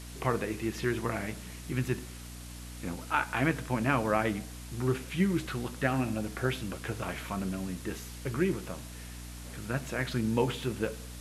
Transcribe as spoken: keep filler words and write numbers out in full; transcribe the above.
part of the Atheist series where I even said, you know, I, I'm at the point now where I refuse to look down on another person because I fundamentally disagree with them. Because that's actually most of the